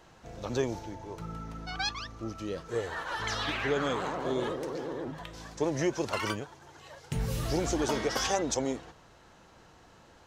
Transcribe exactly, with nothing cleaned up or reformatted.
난장이국도 있고요. 우주에. 네. 그다음에 그 저는 유에프오도 봤거든요. 구름 속에서 이렇게 하얀 점이